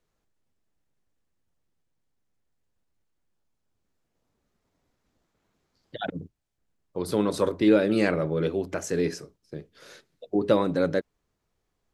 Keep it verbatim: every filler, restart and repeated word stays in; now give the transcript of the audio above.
Claro. O son unos sortidos de mierda porque les gusta hacer eso. Sí. Les gusta contratar.